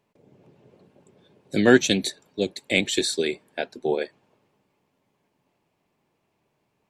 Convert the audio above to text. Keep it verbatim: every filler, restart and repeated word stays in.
The merchant looked anxiously at the boy.